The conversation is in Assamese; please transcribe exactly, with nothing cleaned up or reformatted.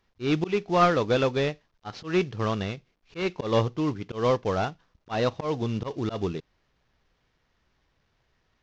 এইবুলি কোৱাৰ লগে লগে আচৰিত ধৰণে সেই কলহটোৰ ভিতৰৰ পৰা পায়সৰ গোন্ধ ওলাবলৈ